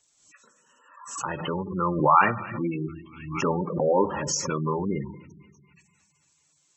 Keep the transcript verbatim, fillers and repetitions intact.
I don't know why we don't all have pneumonia.